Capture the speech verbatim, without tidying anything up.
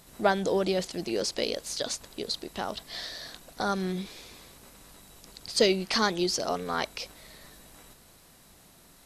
run the audio through the U S B. It's just U S B powered. Um, so you can't use it on like